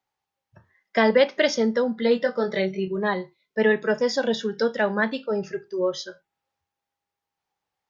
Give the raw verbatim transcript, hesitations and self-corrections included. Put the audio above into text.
Calvet presentó un pleito contra el tribunal, pero el proceso resultó traumático e infructuoso.